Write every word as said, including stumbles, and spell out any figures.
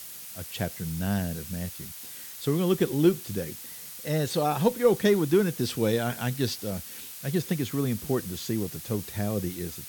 of chapter nine of Matthew. So we're going to look at Luke today. And so I hope you're okay with doing it this way. I, I just uh, I just think it's really important to see what the totality is, the